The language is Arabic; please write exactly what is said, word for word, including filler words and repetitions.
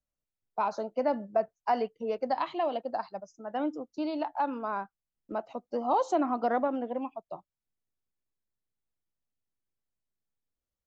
فعشان كده بسألك هي كده احلى ولا كده احلى، بس ما دام انت قلتي لي لا ما ما تحطيهاش، انا هجربها من غير ما احطها.